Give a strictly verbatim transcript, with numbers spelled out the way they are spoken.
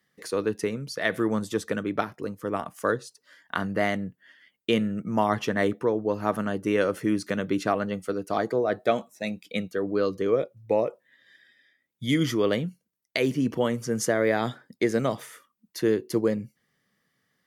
other teams. Everyone's just going to be battling for that first. And then in March and April, we'll have an idea of who's going to be challenging for the title. I don't think Inter will do it, but usually eighty points in Serie A is enough to, to win